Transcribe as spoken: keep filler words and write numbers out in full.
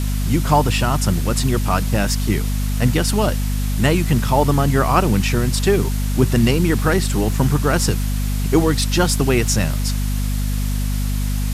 You call the shots on what's in your podcast queue. And guess what? Now you can call them on your auto insurance too with the Name Your Price tool from Progressive. It works just the way it sounds.